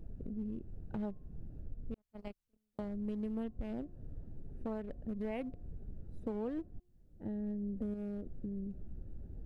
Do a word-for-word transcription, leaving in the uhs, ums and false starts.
we uh, we are selecting the minimal pair for red sole and the um,